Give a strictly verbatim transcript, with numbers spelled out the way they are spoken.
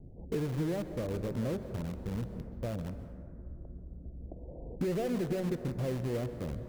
It is the essay that most times in this experiment. You then begin to compose your essay.